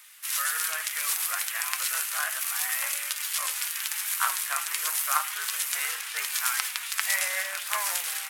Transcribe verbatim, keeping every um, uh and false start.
for a show right down to the side of my home. Out come the old doctor with his big knife. Asshole.